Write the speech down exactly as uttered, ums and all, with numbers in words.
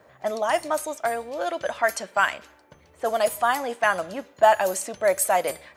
And live mussels are a little bit hard to find. So when I finally found them, you bet I was super excited